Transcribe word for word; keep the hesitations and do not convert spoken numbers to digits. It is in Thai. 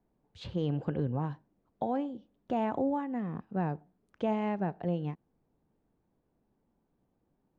เชมคนอื่นว่าโอ๊ยแกอ้วนอ่ะแบบแกแบบอะไรเงี้ย